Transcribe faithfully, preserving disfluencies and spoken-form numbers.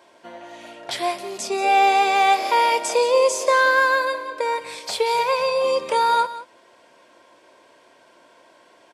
纯洁吉祥的雪与狗。